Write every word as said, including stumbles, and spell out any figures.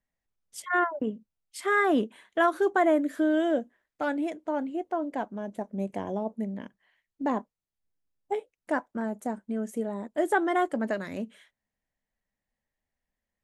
ใช่ ใช่ แล้วคือประเด็นคือตอนที่ตอนที่ตองกลับมาจากอเมริการอบหนึ่งอะแบบเอ้ยกลับมาจากนิวซีแลนด์เอ้ยจำไม่ได้กลับมาจากไหน